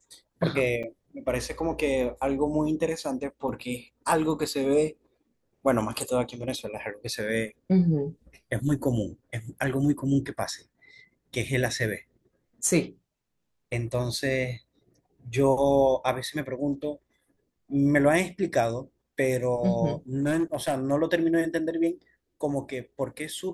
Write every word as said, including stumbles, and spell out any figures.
porque me parece como que algo muy interesante porque es algo que se ve, bueno, más que todo aquí en Venezuela, es algo que se ve, Ujú. es muy común, es algo muy común que pase, que es el A C V. Sí, Entonces, yo a veces me pregunto, me lo han explicado, pero ujú, no, en- o sea, no lo termino de entender bien, como que por qué surge